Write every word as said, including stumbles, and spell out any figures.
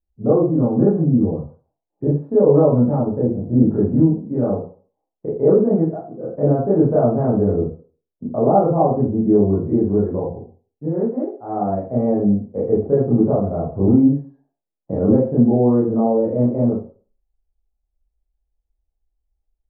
Those who don't live in New York, it's still a relevant conversation for you because you, you know, everything is, and I've said this a thousand times, Jennifer, a lot of politics we deal with is really local. Mm-hmm. Uh, and especially we're talking about police and election boards and all that. And, and